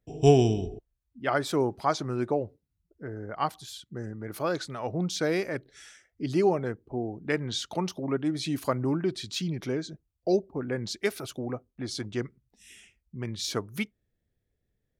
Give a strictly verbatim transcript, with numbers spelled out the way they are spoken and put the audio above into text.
Oh. Jeg så pressemøde i går øh, aftes med Mette Frederiksen, og hun sagde, at eleverne på landets grundskoler, det vil sige fra nul til tiende klasse, og på landets efterskoler, blev sendt hjem. Men så vidt